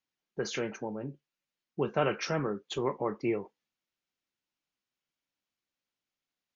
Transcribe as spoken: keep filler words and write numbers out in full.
the strange woman, without a tremor to her ordeal.